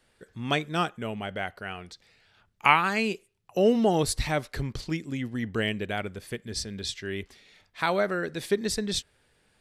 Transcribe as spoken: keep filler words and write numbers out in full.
might not know my background. I almost have completely rebranded out of the fitness industry. However, the fitness industry